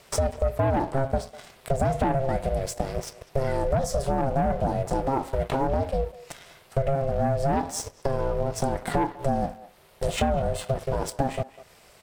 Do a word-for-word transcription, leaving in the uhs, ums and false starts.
So for that purpose, because I started making these things. Now, this is one of their blades I bought for guitar making, for doing the rosettes. Uh, once I cut the, the shoulders with my special